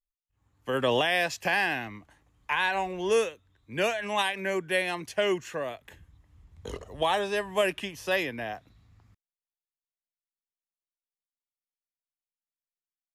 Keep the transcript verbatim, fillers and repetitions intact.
For the last time, I don't look nothing like no damn tow truck. Why does everybody keep saying that?